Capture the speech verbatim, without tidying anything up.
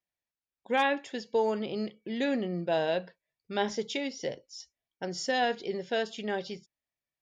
Grout was born in Lunenburg, Massachusetts, and served in the First United States.